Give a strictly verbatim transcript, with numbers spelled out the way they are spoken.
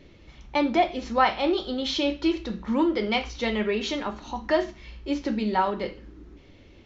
And that is why any initiative to groom the next generation of hawkers is to be lauded